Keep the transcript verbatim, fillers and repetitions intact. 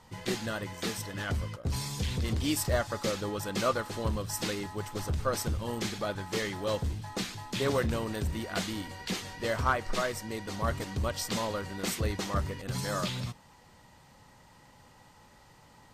did not exist in Africa. In East Africa, there was another form of slave, which was a person owned by the very wealthy. They were known as the Abid. Their high price made the market much smaller than the slave market in America.